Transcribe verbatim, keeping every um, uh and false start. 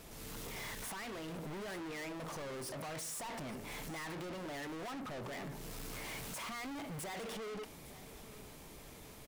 Finally, we are nearing the close of our second Navigating Laramie One program. Ten dedicated